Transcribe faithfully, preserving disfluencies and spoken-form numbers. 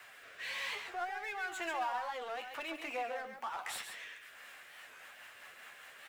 So every once in a while, I like putting together a box